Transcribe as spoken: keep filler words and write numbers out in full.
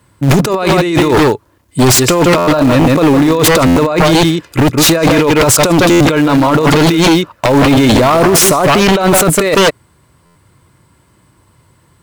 ಅದ್ಭುತವಾಗಿದೆ ಇದು. ಎಷ್ಟೋ ಕಾಲ ನೆನಪಲ್ಲಿ ಉಳಿಯುವಷ್ಟು ಅಂದವಾಗಿ ರುಚಿಯಾಗಿರೋ ಕಸ್ಟಮ್ ಕೇಕ್ಗಳನ್ನ ಮಾಡೋದ್ರಲ್ಲಿ ಅವರಿಗೆ ಯಾರು ಸಾಟಿ ಇಲ್ಲ ಅನ್ಸತ್ತೆ.